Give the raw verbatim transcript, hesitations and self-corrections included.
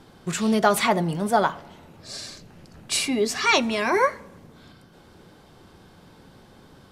数出那道菜的名字了。取菜名儿？